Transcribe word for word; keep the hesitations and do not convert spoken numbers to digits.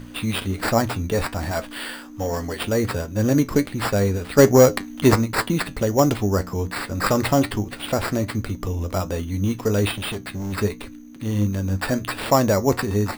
choose the exciting guest I have, more on which later, then let me quickly say that Threadwork is an excuse to play wonderful records and sometimes talk to fascinating people about their unique relationship to music in an attempt to find out what it is